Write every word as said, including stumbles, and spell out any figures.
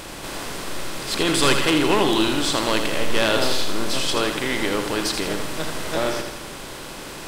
This game's like, hey, you want to lose? I'm like, I guess. And it's just like, here you go, play this game.